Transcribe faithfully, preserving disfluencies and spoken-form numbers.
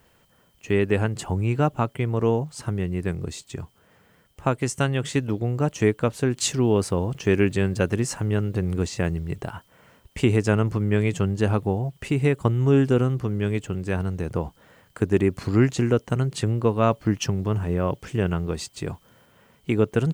죄에 대한 정의가 바뀜으로 사면이 된 것이죠. 파키스탄 역시 누군가 죄값을 치루어서 죄를 지은 자들이 사면된 것이 아닙니다. 피해자는 분명히 존재하고 피해 건물들은 분명히 존재하는데도 그들이 불을 질렀다는 증거가 불충분하여 풀려난 것이지요. 이것들은